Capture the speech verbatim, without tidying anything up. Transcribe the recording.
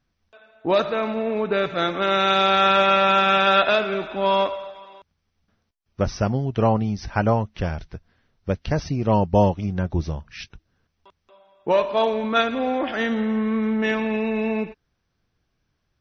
وثمود فما ابقا و ثمود را نیز هلاک کرد و کسی را باقی نگذاشت. و قوم نوح من